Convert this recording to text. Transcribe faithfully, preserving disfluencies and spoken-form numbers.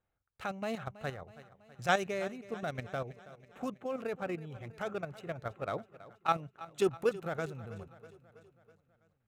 थांनाय हाप्तायाव जायगायारि टुर्नामेन्टआव फुटबल रेफारिनि हेंथा गोनां थिरांथाफोराव आं जोबोद रागा जोंदोंमोन।